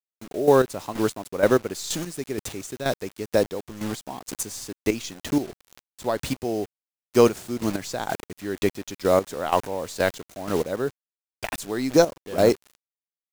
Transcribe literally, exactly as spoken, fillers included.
or it's a hunger response, whatever. But as soon as they get a taste of that, they get that dopamine response. It's a sedation tool. It's why people go to food when they're sad. If you're addicted to drugs or alcohol or sex or porn or whatever, that's where you go, yeah. right?